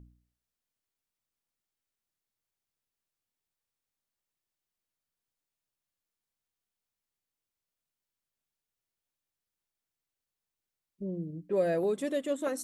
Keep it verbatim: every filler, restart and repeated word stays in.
嗯，对，我觉得就算是